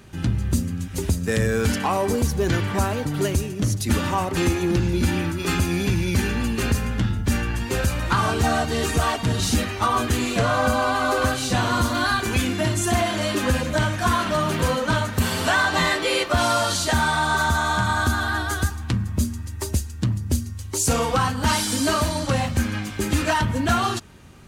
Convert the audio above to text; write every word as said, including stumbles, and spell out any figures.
There's always been a quiet place to harbor you and me. Our love is like a ship on the ocean. We've been sailing with a cargo full of love and devotion. So I'd like to know where you got the notion.